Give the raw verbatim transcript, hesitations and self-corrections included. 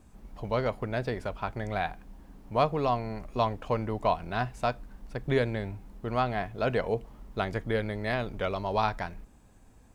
ผมว่ากับคุณน่าจะอีกสักพักนึงแหละว่าคุณลองลองทนดูก่อนนะสักสักเดือนหนึ่งคุณว่าไงแล้วเดี๋ยวหลังจากเดือนหนึ่งเนี้ยเดี๋ยวเรามาว่ากัน